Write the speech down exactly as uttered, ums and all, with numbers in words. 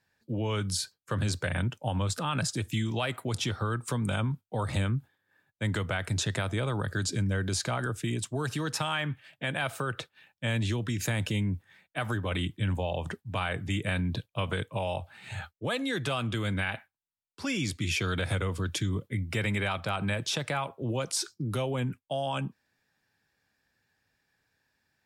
Woods from his band, Almost Honest. If you like what you heard from them or him, then go back and check out the other records in their discography. It's worth your time and effort, and you'll be thanking everybody involved by the end of it all. When you're done doing that, please be sure to head over to getting it out dot net. Check out what's going on